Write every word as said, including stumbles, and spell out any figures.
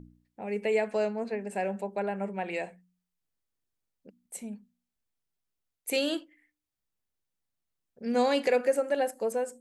Ahorita ya podemos regresar un poco a la normalidad. Sí. Sí, no, y creo que son de las cosas